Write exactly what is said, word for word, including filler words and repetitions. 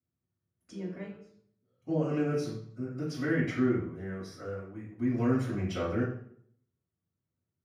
Well, I mean, that's that's very true. You know, s- uh, we we learn from each other.